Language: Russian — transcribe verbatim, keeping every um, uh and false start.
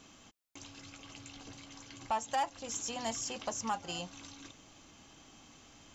поставь кристина си посмотри